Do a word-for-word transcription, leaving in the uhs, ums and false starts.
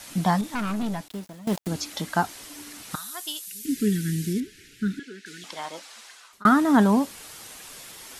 டல்லா வந்து லக்கேஜ் எல்லாம் எடுத்து வச்சுட்டு இருக்கா. ஆதி ரூமுக்குள்ள வந்து மகர்வை கவனிக்கிறாரு. ஆனாலும்